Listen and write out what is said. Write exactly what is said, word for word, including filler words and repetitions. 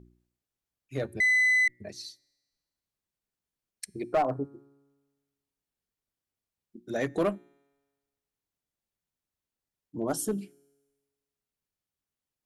يا ابن ماشي. جبتها على طول. لعيب كرة. ممثل.